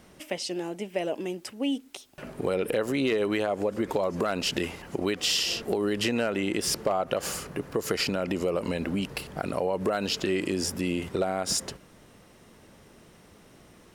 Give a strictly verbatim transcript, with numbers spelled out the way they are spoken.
Professional Development Week. Well, every year we have what we call Branch Day, which originally is part of the Professional Development Week. And our Branch Day is the last